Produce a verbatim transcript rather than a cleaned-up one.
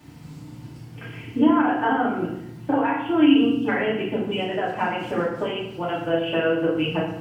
Yeah, um, so actually we started because we ended up having to replace one of the shows that we had